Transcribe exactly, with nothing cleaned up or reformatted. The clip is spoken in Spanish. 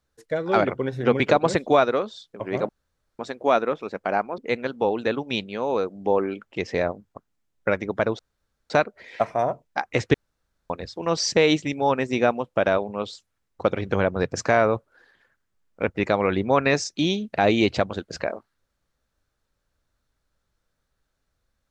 pescado A y le ver, pones en el lo molde picamos en atrás. cuadros, lo Ajá. picamos en cuadros, lo separamos en el bowl de aluminio o en un bowl que sea práctico para us- usar. Ajá. Ah, espe- limones, unos seis limones, digamos, para unos cuatrocientos gramos de pescado. Replicamos los limones y ahí echamos el pescado.